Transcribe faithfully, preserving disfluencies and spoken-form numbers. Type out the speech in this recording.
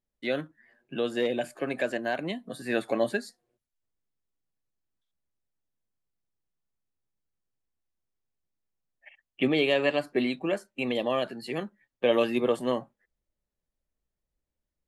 Los de las Crónicas de Narnia, no sé si los conoces. Yo me llegué a ver las películas y me llamaron la atención, pero los libros no.